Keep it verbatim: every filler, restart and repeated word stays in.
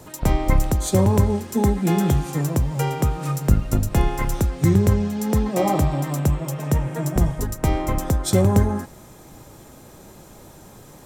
so beautiful. You are so